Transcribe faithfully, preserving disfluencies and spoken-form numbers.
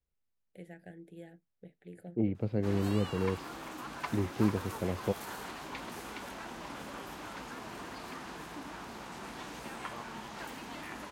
esa cantidad, ¿me explico? Y pasa que hoy en día tenés distintos escalafones.